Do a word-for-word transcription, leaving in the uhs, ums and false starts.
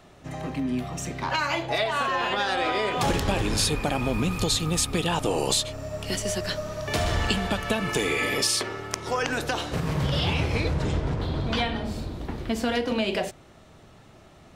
Porque mi hijo se casa. ¡Ay, ¡eso, madre! Prepárense para momentos inesperados. ¿Qué haces acá? Impactantes. Joel no está. ¿Eh? Llanos, es hora de tu medicación.